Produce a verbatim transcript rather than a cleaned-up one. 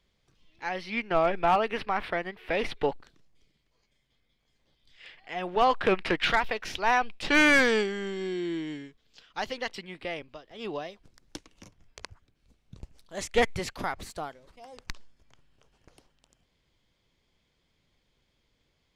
As you know, Malik is my friend in Facebook. And welcome to Traffic Slam two! I think that's a new game, but anyway. Let's get this crap started, okay?